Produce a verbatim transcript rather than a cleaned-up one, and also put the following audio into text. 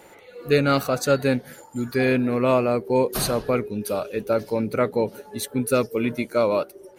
Dena jasaten dute nolahalako zapalkuntza eta kontrako hizkuntza politika bat.